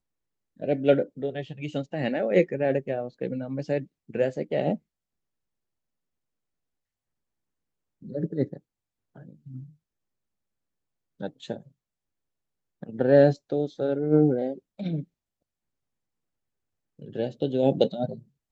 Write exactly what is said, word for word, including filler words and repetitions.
अरे blood donation की संस्था है ना वो, एक रेड, क्या उसके भी नाम में शायद ड्रेस है, क्या है? ब्लड प्लेट है। अच्छा। ड्रेस तो सर, ड्रेस तो जो आप बता रहे हैं।